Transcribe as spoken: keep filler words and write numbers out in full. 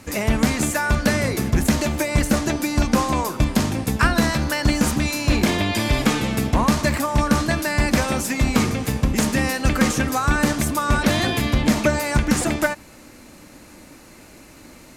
Every Sunday, they see the face on the billboard, and that man is me. On the corner, on the magazine, is the occasion why I'm smiling. You pay a piece of bread.